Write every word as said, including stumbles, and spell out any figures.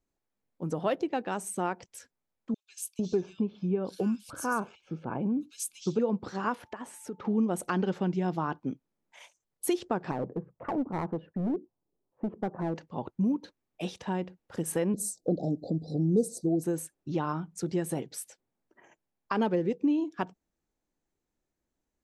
Unser heutiger Gast sagt, du bist, du bist nicht hier, um brav zu sein. Du bist hier, um brav das zu tun, was andere von dir erwarten. Sichtbarkeit ist kein braves Spiel. Sichtbarkeit braucht Mut, Echtheit, Präsenz und ein kompromissloses Ja zu dir selbst. Annabel Whitney hat